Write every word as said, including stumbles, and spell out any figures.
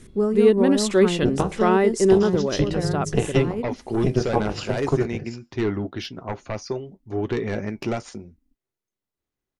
The administration tried in another way to stop picketing. Aufgrund seiner freisinnigen theologischen Auffassung wurde er entlassen.